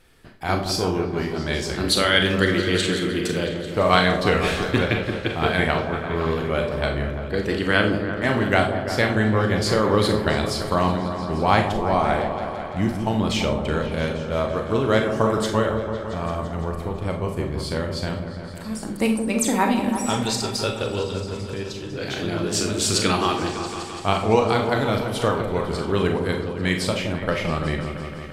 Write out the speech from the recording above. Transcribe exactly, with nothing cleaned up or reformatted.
Absolutely amazing. I'm sorry I didn't bring any pastries with me today. Oh, I am too. uh, anyhow, we're, we're really glad to have you. Great, thank you for having me. And we've got Sam Greenberg and Sarah Rosenkrantz from the Y to Y Youth Homeless Shelter, at, uh, really right at Harvard Square. Um, and we're thrilled to have both of you, Sarah, Sam. Awesome. Thanks, thanks for having us. I'm just upset that Will has done pastries, actually. Yeah, I know, this is, this is going to haunt me. Uh, well, I'm, I'm going to start with Will because it really it made such an impression on me.